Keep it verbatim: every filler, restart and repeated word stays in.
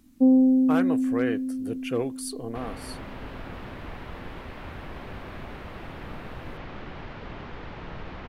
I'm afraid the joke's on us.